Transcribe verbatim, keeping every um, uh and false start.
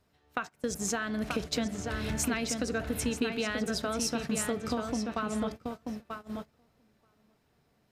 factors design in the kitchen. It's nice because I've got the T V behind as well, so I can still cook while I'm up.